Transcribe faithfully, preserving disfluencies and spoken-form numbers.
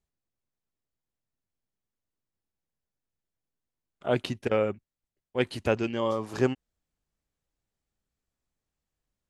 Ah, qui t'a ouais, qui t'a donné euh, vraiment.